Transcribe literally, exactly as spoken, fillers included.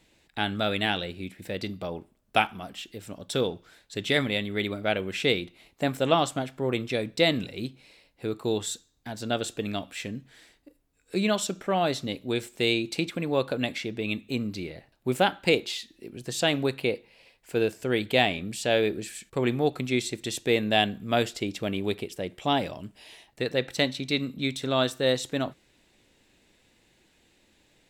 and Moeen Ali, who to be fair didn't bowl that much, if not at all. So generally only really went Adil Rashid. Then for the last match brought in Joe Denley, who of course adds another spinning option. Are you not surprised, Nick, with the T twenty World Cup next year being in India? With that pitch, it was the same wicket for the three games, so it was probably more conducive to spin than most T twenty wickets they'd play on, that they potentially didn't utilise their spin option.